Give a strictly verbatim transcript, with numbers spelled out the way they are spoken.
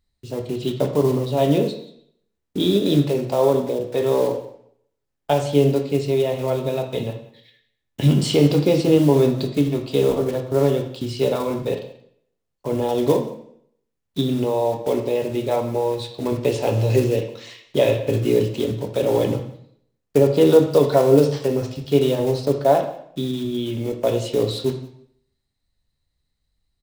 se sacrifica por unos años y intenta volver, pero haciendo que ese viaje valga la pena. Siento que si en el momento que yo quiero volver a Colombia, yo quisiera volver con algo y no volver, digamos, como empezando desde cero y haber perdido el tiempo. Pero bueno, creo que lo tocamos los temas que queríamos tocar y me pareció súper